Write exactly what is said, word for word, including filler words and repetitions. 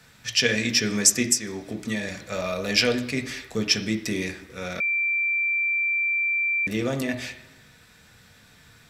će ići u investiciju u kupnje ležaljki koje će biti ljivanje.